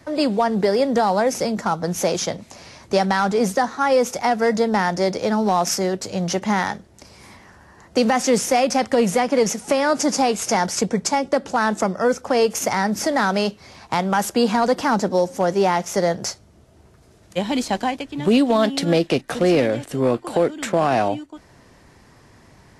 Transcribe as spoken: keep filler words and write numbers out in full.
seventy-one billion dollars in compensation. The amount is the highest ever demanded in a lawsuit in Japan. The investors say TEPCO executives failed to take steps to protect the plant from earthquakes and tsunami and must be held accountable for the accident. We want to make it clear through a court trial